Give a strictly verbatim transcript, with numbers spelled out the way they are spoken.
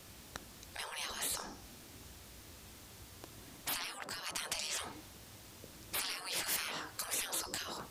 mais on les ressent. C'est là où le corps est intelligent. C'est là où il faut faire confiance au corps.